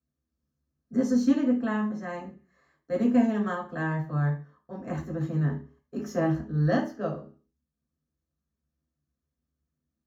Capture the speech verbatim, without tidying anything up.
Dus als jullie er klaar voor zijn, ben ik er helemaal klaar voor om echt te beginnen. Ik zeg, let's go!